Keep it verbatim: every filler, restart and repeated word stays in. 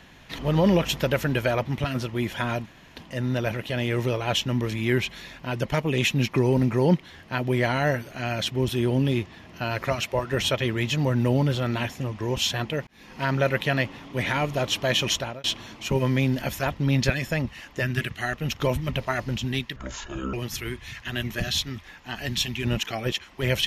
When one looks at the different development plans that we've had in the Letterkenny over the last number of years, uh, the population has grown and grown. Uh, we are, uh, I suppose, the only uh, cross-border city region. We're known as a national growth centre. Um, Letterkenny, we have that special status. So, I mean, if that means anything, then the departments, government departments, need to be going through and investing uh, in St Eunan's College. We have